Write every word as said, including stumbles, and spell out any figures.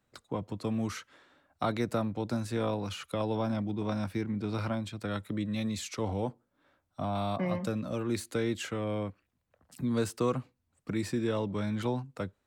a potom už, ak je tam potenciál škálovania, budovania firmy do zahraničia, tak akoby není z čoho. A, mm. a ten early stage uh, investor v pre-seede alebo angel, tak